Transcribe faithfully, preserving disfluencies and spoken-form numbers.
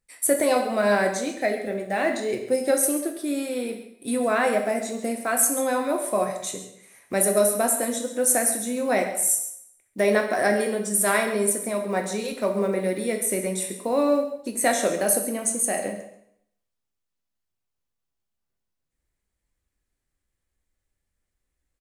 Você tem alguma dica aí para me dar de porque eu sinto que U I, a parte de interface, não é o meu forte, mas eu gosto bastante do processo de U X. Daí na ali no design, você tem alguma dica, alguma melhoria que você identificou? O que que você achou? Me dá sua opinião sincera.